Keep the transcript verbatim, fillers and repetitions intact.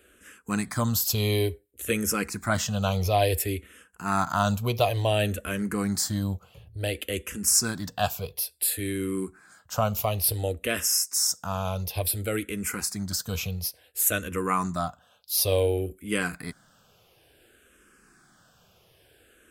when it comes to things like depression and anxiety. Uh, and with that in mind, I'm going to make a concerted effort to try and find some more guests and have some very interesting discussions centered around that. So, yeah. It-